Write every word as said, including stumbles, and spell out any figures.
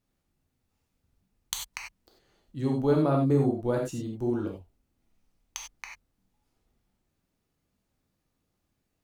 Yobuem ma meu buati bulo.